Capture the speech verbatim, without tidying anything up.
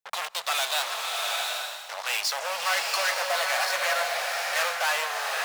kurto talaga. Okay, so kung hardcore ka talaga kasi meron meron tayong